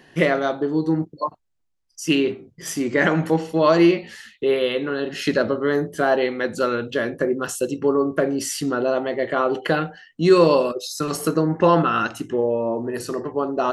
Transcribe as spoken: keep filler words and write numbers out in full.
che aveva bevuto un po'. Sì, sì, che era un po' fuori e non è riuscita proprio a entrare in mezzo alla gente, è rimasta tipo lontanissima dalla mega calca. Io ci sono stato un po', ma tipo me ne sono proprio andato